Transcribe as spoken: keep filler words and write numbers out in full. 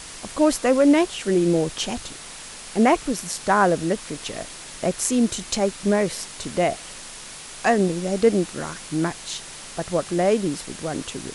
Of course, they were naturally more chatty, and that was the style of literature that seemed to take most today. Only they didn't write much but what ladies would want to read.